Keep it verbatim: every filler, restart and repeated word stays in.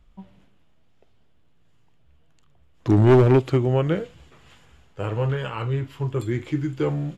তুমিও ভালো থেকো, মানে তার মানে আমি ফোনটা রেখে দিতাম